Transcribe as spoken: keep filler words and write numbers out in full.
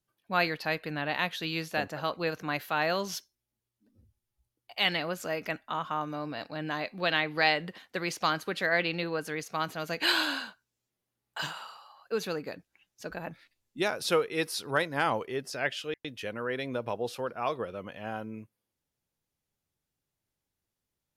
While you're typing that, I actually used that to help with my files. And it was like an aha moment when I when I read the response, which I already knew was a response. And I was like, oh, it was really good. So go ahead. Yeah. So it's right now, it's actually generating the bubble sort algorithm. And